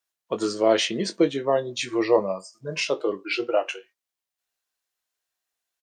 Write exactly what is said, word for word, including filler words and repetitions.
odezwała się niespodziewanie dziwożona z wnętrza torby żebraczej.